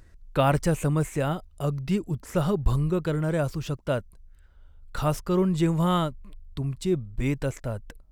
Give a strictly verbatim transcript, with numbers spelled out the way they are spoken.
कारच्या समस्या अगदी उत्साहभंग करणाऱ्या असू शकतात, खास करून जेव्हा तुमचे बेत असतात.